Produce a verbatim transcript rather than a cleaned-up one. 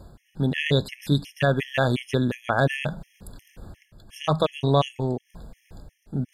من آية في كتاب الله جل وعلا خاطب الله